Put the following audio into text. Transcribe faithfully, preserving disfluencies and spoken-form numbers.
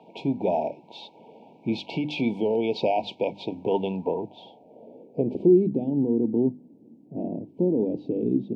two guides. These teach you various aspects of building boats. And free downloadable uh, photo essays